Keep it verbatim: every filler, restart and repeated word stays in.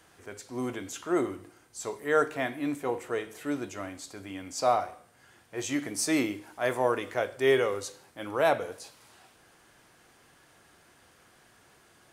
that's glued and screwed, so air can't infiltrate through the joints to the inside. As you can see, I've already cut dados and rabbets.